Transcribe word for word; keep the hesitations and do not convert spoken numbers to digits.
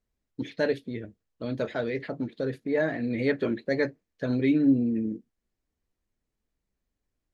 محترف فيها. لو انت بح- بقيت حد محترف فيها، ان هي بتبقى محتاجه تمرين